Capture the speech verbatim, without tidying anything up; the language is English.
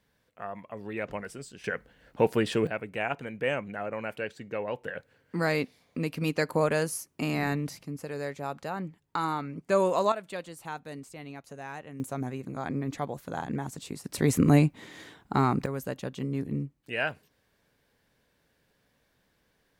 um, a re-up on a citizenship. Hopefully she'll have a gap, and then bam, now I don't have to actually go out there. Right. And they can meet their quotas and consider their job done. Um, though a lot of judges have been standing up to that, and some have even gotten in trouble for that in Massachusetts recently. Um, there was that judge in Newton. Yeah.